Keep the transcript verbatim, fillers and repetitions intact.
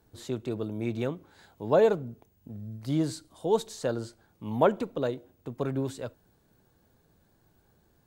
suitable medium where these host cells multiply to produce a